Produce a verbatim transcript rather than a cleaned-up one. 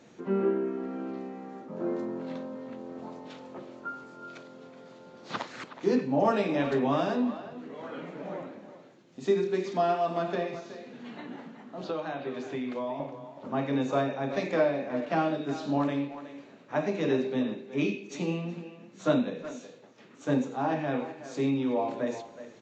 Good morning, everyone. You see this big smile on my face? I'm so happy to see you all. My goodness, I, I think I, I counted this morning. I think it has been eighteen Sundays since I have seen you all face